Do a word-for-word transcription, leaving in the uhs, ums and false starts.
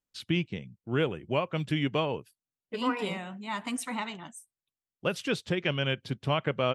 speaking, really. Welcome to you both. Thank you. Yeah, thanks for having us. Let's just take a minute to talk about